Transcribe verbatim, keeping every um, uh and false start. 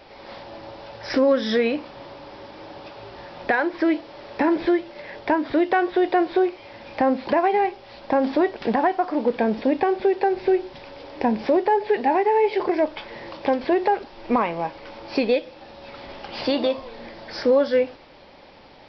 Служи. Танцуй, танцуй, танцуй, танцуй, танцуй. Танц... Давай, давай. Танцуй. Давай по кругу. Танцуй, танцуй, танцуй. Танцуй, танцуй. Давай, давай еще кружок. Танцуй, танцуй. Майла. Сидеть. Сидеть. Служи.